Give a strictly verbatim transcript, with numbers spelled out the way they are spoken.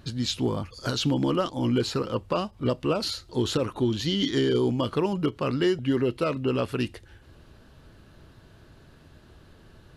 d'histoire. À ce moment-là, on ne laissera pas la place aux Sarkozy et aux Macron de parler du retard de l'Afrique.